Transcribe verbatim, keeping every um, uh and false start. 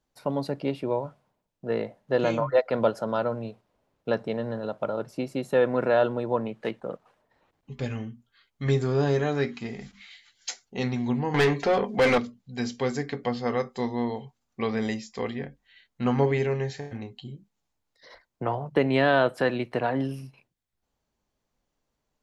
famosa aquí de Chihuahua, de, de la Sí, novia que embalsamaron y la tienen en el aparador. Sí, sí, se ve muy real, muy bonita y todo. pero mi duda era de que en ningún momento, bueno, después de que pasara todo lo de la historia, no movieron ese maniquí. No, tenía, o sea, literal,